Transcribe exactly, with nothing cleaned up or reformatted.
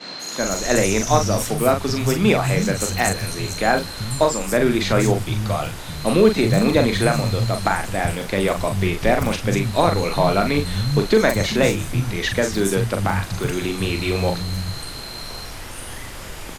Az elején azzal foglalkozunk, hogy mi a helyzet az ellenzékkel, azon belül is a Jobbikkal. A múlt héten ugyanis lemondott a párt elnöke, Jakab Péter, most pedig arról hallani, hogy tömeges leépítés kezdődött a párt körüli médiumok